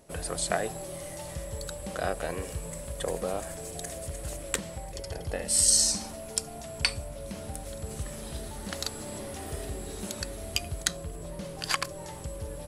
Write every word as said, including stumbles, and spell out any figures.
Udah selesai, kita akan coba kita tes.